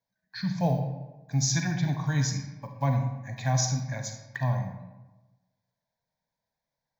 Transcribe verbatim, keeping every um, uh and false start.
Truffaut considered him crazy but funny and cast him as kind.